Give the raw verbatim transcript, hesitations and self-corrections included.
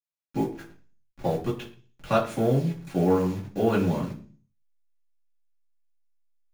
book, pulpit, platform, forum, all in one.